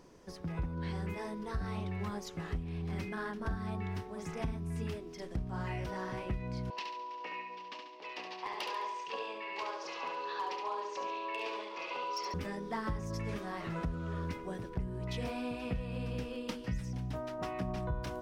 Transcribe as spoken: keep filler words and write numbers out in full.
And the night was right, and my mind was dancing to the firelight. And my skin was hot, I was in a daze. And the last thing I heard were the blue jays.